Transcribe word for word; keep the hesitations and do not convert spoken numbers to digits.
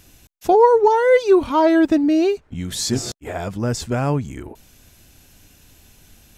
For why are you higher than me? You simply have less value.